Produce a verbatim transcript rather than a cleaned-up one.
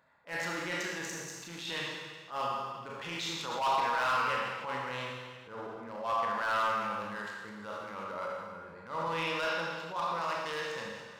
And so they get to this institution. Um, the patients are walking around, again, it's pouring rain. They're you know, walking around, you know, the nurse brings up, you know, they normally let them just walk around like this, and